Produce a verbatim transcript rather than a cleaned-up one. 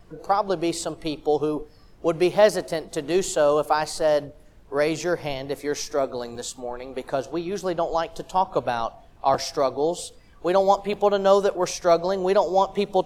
There'd probably be some people who would be hesitant to do so if I said, raise your hand if you're struggling this morning, because we usually don't like to talk about our struggles. We don't want people to know that we're struggling. We don't want people